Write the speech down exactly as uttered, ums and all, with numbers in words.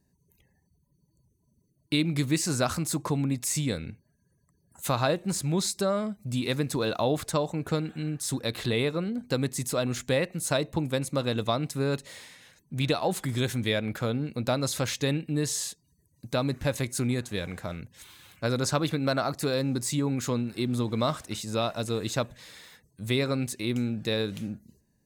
eben gewisse Sachen zu kommunizieren. Verhaltensmuster, die eventuell auftauchen könnten, zu erklären, damit sie zu einem späten Zeitpunkt, wenn es mal relevant wird, wieder aufgegriffen werden können und dann das Verständnis damit perfektioniert werden kann. Also das habe ich mit meiner aktuellen Beziehung schon ebenso gemacht. Ich sah, also ich habe während eben der